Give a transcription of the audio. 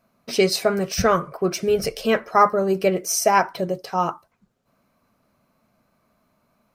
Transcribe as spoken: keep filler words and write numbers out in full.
inches from the trunk, which means it can't properly get its sap to the top.